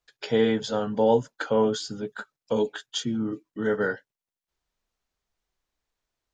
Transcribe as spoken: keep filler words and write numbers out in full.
caves on both coasts of the Okhchu River.